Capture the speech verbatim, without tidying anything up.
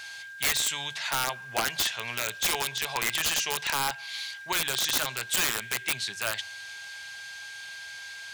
耶稣他完成了救恩之后，也就是说他为了世上的罪人被钉死在